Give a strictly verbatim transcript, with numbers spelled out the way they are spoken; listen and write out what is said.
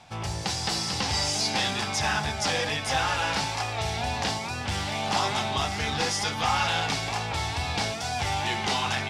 Spending time in Teddy Diner on the monthly list of honor. You're gonna